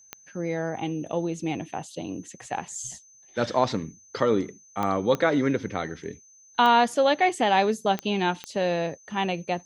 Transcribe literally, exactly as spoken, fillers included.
career and always manifesting success. That's awesome. Carly, uh, what got you into photography? Uh, so like I said, I was lucky enough to kind of get